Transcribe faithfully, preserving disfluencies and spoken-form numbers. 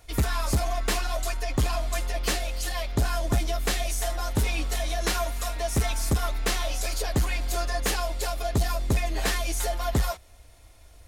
So I pull up with the go, with the click, clack, pow in your face, and my teeth, they yellow from the six smoke days. Bitch, I creep to the toe, covered up in haze, and my